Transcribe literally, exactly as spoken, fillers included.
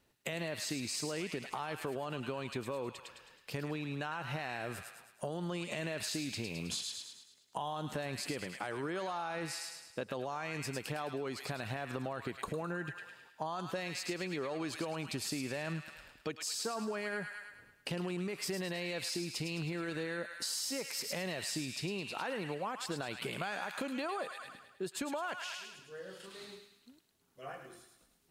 N F C slate, and I, for one, am going to vote. Can we not have only N F C teams on Thanksgiving? I realize that the Lions and the Cowboys kind of have the market cornered on Thanksgiving. You're always going to see them. But somewhere, can we mix in an A F C team here or there? Six N F C teams. I didn't even watch the night game. I, I couldn't do it. It was too much. It's rare for me, but I just